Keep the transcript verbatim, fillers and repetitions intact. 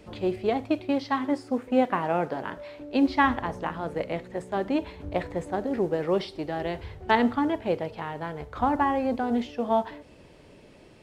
کیفیتی توی شهر صوفیه قرار دارن. این شهر از لحاظ اقتصادی اقتصاد رو به رشدی داره و امکان پیدا کردن کار برای دانشجوها